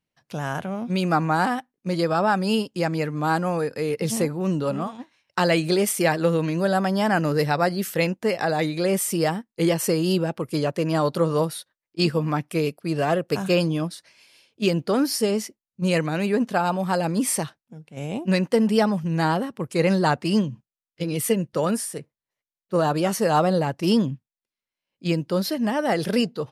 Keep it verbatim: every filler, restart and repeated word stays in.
Claro. Mi mamá me llevaba a mí y a mi hermano, eh, el uh-huh. segundo, ¿no? Uh-huh. A la iglesia los domingos en la mañana, nos dejaba allí frente a la iglesia. Ella se iba porque ya tenía otros dos hijos más que cuidar, pequeños. Ah. Y entonces mi hermano y yo entrábamos a la misa. Okay. No entendíamos nada porque era en latín. En ese entonces todavía se daba en latín. Y entonces nada, el rito.